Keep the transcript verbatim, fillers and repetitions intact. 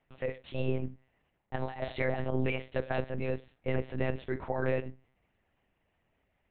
fifteen. And last year had the least offensive use incidents recorded.